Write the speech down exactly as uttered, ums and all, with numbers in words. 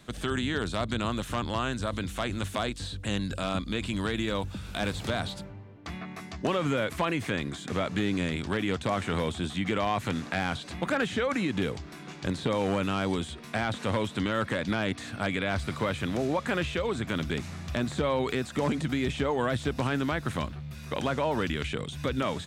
For thirty years, I've been on the front lines. I've been fighting the fights and uh, making radio at its best. One of the funny things about being a radio talk show host is you get often asked, what kind of show do you do? And so when I was asked to host America at Night, I get asked the question, well, what kind of show is it going to be? And so it's going to be a show where I sit behind the microphone, like all radio shows. But no,